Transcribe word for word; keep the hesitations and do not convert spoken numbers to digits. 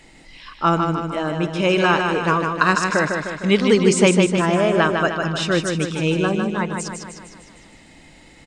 Um, uh, Michaela, I'll ask her. In Italy, we say Michaela, but I'm sure it's Michaela in the United States.